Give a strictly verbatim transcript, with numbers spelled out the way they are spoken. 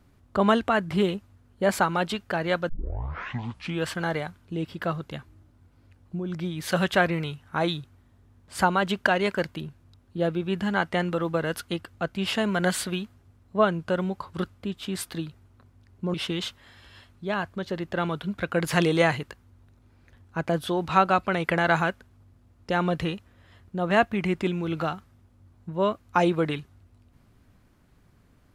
कमलपाध्ये या सामाजिक कार्याबद्दल रुची असणाऱ्या लेखिका होत्या. मुलगी, सहचारिणी, आई, सामाजिक कार्यकर्ती या विविध नात्यांबरोबरच एक अतिशय मनस्वी व अंतर्मुख वृत्तीची स्त्री म्हणून विशेष या आत्मचरित्रामधून प्रकट झालेले आहेत. आता जो भाग आपण ऐकणार आहात त्यामध्ये नव्या पिढीतील मुलगा व आईवडील